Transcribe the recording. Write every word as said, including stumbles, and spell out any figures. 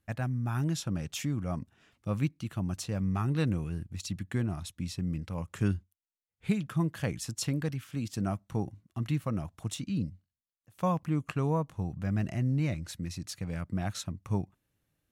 er der mange, som er i tvivl om, hvorvidt de kommer til at mangle noget, hvis de begynder at spise mindre kød. Helt konkret så tænker de fleste nok på, om de får nok protein. For at blive klogere på, hvad man ernæringsmæssigt skal være opmærksom på,